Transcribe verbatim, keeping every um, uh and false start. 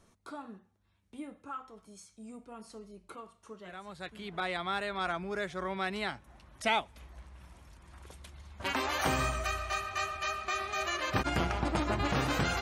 Come, be a part of this European Solidarity Corps project. Esperamos aquí, Baia Mare, Maramureș, Romania. Ciao!